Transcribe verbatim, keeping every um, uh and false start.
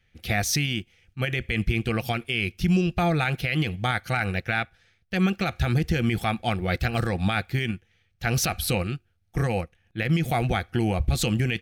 แคสซี่ไม่ได้เป็นเพียงตัวละครเอกที่มุ่งเป้าล้างแค้นอย่างบ้าคลั่งนะครับแต่มันกลับทำให้เธอมีความอ่อนไหวทางอารมณ์มากขึ้นทั้งสับสนโกรธและมีความหวาดกลัวผสมอยู่ใน